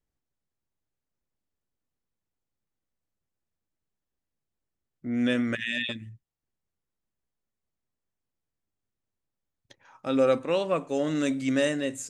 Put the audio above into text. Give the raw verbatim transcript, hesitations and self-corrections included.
Nemmeno. Allora, prova con Gimenez